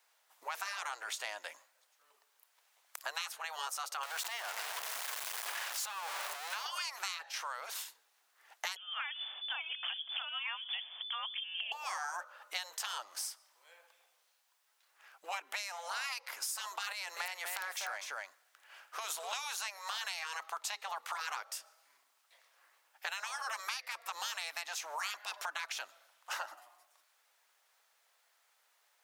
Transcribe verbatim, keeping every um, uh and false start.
without understanding. And that's what he wants us to understand. So, knowing that truth, and or in tongues, would be like somebody in manufacturing who's losing money on a particular product. And in order to make up the money, they just ramp up production.